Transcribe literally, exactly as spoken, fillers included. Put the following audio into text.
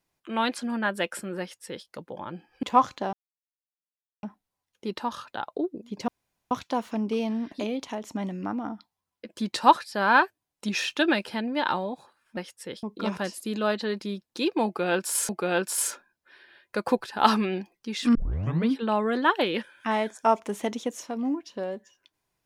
neunzehnhundertsechsundsechzig geboren. Die Tochter. Die Tochter, oh. Die to- Tochter von denen älter als meine Mama. Die Tochter, die Stimme kennen wir auch, sechzig. Oh jedenfalls die Leute, die Gemo Girls, Girls geguckt haben. Die spricht mhm. Lorelei. Als ob, das hätte ich jetzt vermutet.